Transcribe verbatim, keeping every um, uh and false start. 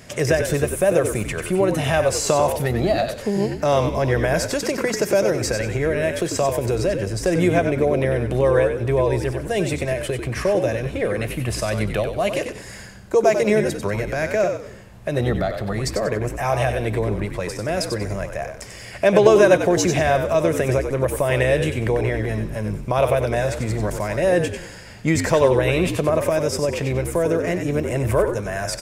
is actually the feather feature. If you wanted to have a soft vignette mm-hmm. um, on your mask, just increase the feathering setting here and it actually softens those edges. Instead of you having to go in there and blur it and do all these different things, you can actually control that in here. And if you decide you don't like it, go back in here and just bring it back up. And then you're back to where you started without having to go and replace the mask or anything like that. And below that, of course, you have other things like the Refine Edge. You can go in here and, and modify the mask using Refine Edge. Use Color Range to modify the selection even further, and even invert the mask.